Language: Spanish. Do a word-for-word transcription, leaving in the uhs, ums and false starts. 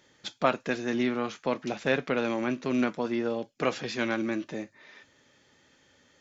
partes de libros por placer, pero de momento aún no he podido profesionalmente